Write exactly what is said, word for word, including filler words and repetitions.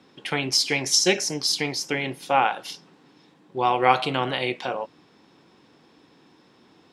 between strings six and strings three and five while rocking on the A pedal.